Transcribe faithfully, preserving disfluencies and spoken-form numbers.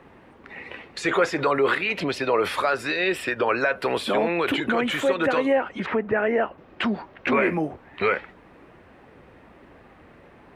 C'est quoi? C'est dans le rythme, c'est dans le phrasé, c'est dans l'attention. Tu, non, tu il, faut sens de derrière, temps... il faut être derrière tout, tous ouais. les mots. Ouais.